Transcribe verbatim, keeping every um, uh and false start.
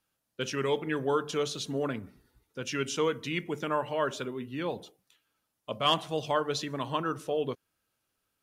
that you would open your word to us this morning, that you would sow it deep within our hearts, that it would yield a bountiful harvest, even a hundredfold.